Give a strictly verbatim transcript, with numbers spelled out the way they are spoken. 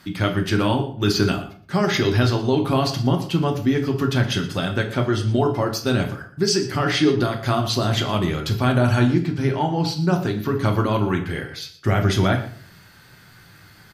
Coverage at all? Listen up. CarShield has a low-cost month-to-month vehicle protection plan that covers more parts than ever. Visit carshield.com slash audio to find out how you can pay almost nothing for covered auto repairs. Drivers who act